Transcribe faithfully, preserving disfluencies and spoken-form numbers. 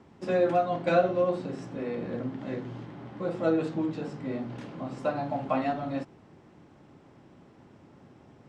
Hermano Carlos, este, eh, pues radio escuchas que nos están acompañando en este